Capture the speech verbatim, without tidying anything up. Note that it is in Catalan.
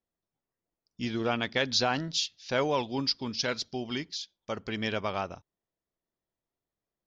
I durant aquests anys féu alguns concerts públics per primera vegada.